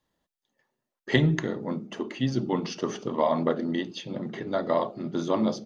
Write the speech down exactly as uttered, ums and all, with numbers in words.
Pinke und türkise Buntstifte waren bei den Mädchen im Kindergarten besonders